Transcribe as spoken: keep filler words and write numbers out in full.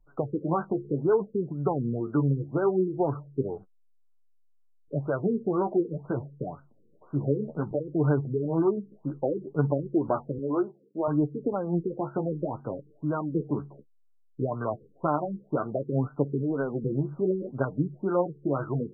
ca să cunoașteți că eu sunt Domnul, Dumnezeul vostru. Însă ajungi în locul acesta. Sihon, împăratul Hezbolului, și Og, împăratul Basanului, i-au ieșit înainte ca să mă bată și i-am bătut. I-am luat țara și am dat o înstăpânire rubeniților, gadiților și a